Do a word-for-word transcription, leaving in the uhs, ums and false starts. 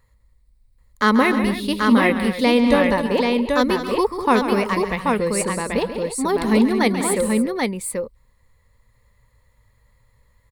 আমাৰ বিশেষ মাৰ্কেট ক্লায়েণ্টৰ বাবে আমি খুব খৰকৈ আগবাঢ়ি গৈছো বাবে মই ধন্য মানিছো ধন্য মানিছো